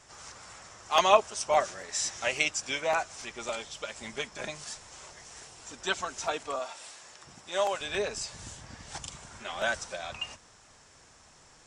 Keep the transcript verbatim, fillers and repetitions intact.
I'm out for Spartan Race. I hate to do that because I'm expecting big things. It's a different type of, you know what it is? No, that's bad.